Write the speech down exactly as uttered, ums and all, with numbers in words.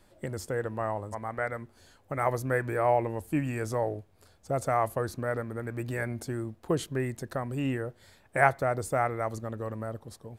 in the state of Maryland. I met him when I was maybe all of a few years old. So that's how I first met him, and then they began to push me to come here after I decided I was going to go to medical school.